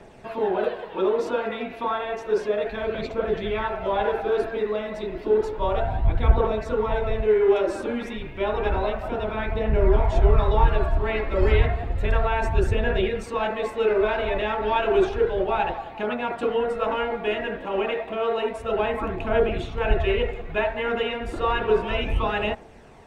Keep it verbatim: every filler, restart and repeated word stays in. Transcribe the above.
Forward, we'll also need Finance the Centre. Kobe strategy out wider. First bid lands in Thought Spotter. A couple of lengths away then to uh, Susie Bella, and a length further back then to Rockshore, and a line of three at the rear. Ten Alas the Centre, the inside Miss Literati, and out wider was Triple One. Coming up towards the home bend, and Poetic Pearl leads the way from Kobe strategy. Back near the inside was Need Finance.